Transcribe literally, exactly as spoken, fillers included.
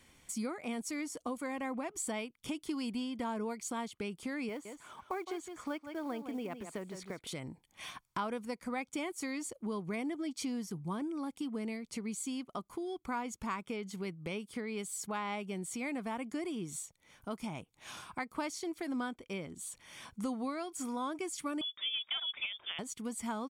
Your answers over at our website, k q e d dot org slash bay curious, or just, or just click, click the link in the episode description. Out of the correct answers, we'll randomly choose one lucky winner to receive a cool prize package with Bay Curious swag and Sierra Nevada goodies. Okay, our question for the month is, the world's longest running was held